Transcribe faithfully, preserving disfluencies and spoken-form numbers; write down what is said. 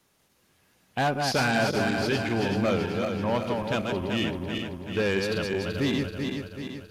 Outside the residual mode north of Temple View, there is Temple V.